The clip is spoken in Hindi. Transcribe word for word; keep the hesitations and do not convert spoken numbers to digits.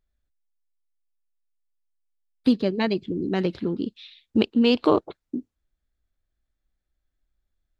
ठीक है, मैं देख लूंगी, मैं देख लूंगी। मे, मेरे को